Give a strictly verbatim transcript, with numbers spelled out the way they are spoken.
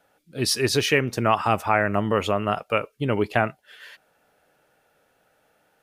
it's it's a shame to not have higher numbers on that, but you know we can't